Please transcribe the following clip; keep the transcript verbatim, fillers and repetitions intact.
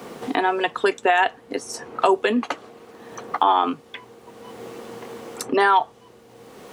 and I'm going to click that. It's open. Um, now,